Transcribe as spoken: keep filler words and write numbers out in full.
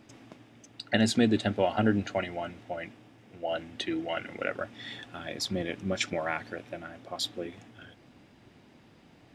and it's made the tempo one hundred twenty-one point one two one or whatever. Uh, it's made it much more accurate than I possibly